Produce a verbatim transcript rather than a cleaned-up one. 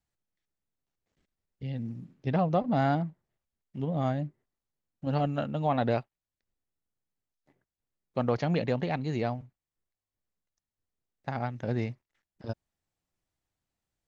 thì, thì nó không tốt mà. Đúng rồi, mà thôi nó, nó ngon là được. Còn đồ tráng miệng thì ông thích ăn cái gì không? Sao ăn thử gì? Ừ.